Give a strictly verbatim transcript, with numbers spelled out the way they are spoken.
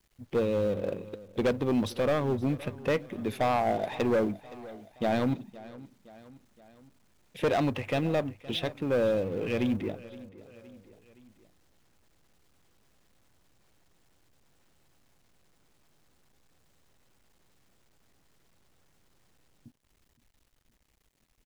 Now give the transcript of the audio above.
ب- بجد بالمسطرة، هجوم فتاك، دفاع حلو أوي. يعني هم فرقة متكاملة بشكل غريب يعني.